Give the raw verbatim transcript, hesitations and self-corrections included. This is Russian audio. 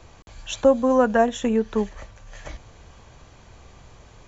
что было дальше ютуб